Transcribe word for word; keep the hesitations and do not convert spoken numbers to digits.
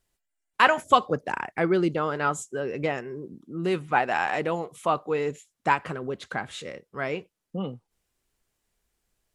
I don't fuck with that. I really don't. And I'll, again, live by that. I don't fuck with that kind of witchcraft shit, right? Hmm.